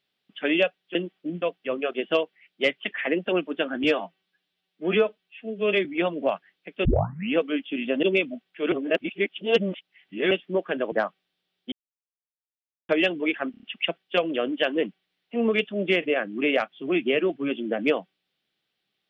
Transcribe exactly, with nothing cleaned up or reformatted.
전략전 공격 영역에서 예측 가능성을 보장하며 무력 충돌의 위험과 핵전 위협을 줄이자는 등의 목표를 진행에 주목한다고 합니다. 전략무기 감축 협정 연장은 핵무기 통제에 대한 우리의 약속을 예로 보여준다며